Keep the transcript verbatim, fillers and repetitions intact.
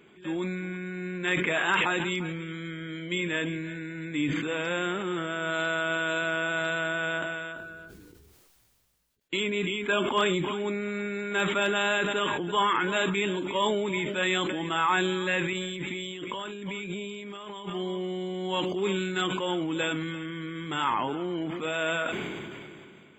تُنَّ كَأَحَدٍ مِّنَ النِّسَاءِ إِنِ اتَّقَيْتُنَّ فَلَا تَخْضَعْنَ بِالْقَوْلِ فَيَطْمَعَ الَّذِي فِي قَلْبِهِ مَرَضٌ وَقُلْنَ قَوْلًا مَّعْرُوفًا